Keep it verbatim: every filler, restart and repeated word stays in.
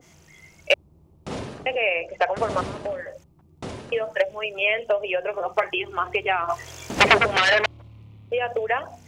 Que, que está conformado por dos, tres movimientos y otros dos partidos más que ya se sumaron a la candidatura.